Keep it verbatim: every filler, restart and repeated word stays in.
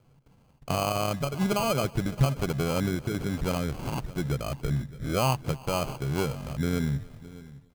Uh, but even I like to be confident on the decisions that I have to get up and the office after him. I mean,